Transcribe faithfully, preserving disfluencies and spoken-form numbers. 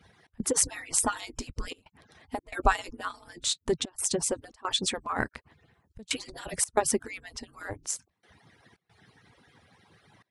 Princess Mary sighed deeply, and thereby acknowledged the justice of Natasha's remark, but she did not express agreement in words.